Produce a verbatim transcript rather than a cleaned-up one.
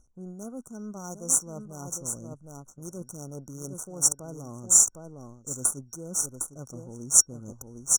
We never come by this love naturally, neither can it be enforced by laws. It is the gift of the Holy Spirit.